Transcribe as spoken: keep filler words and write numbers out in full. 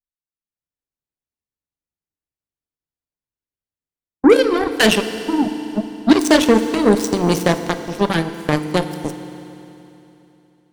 Oui, non, ça je oui, ça je fais aussi, mais ça n'a pas toujours un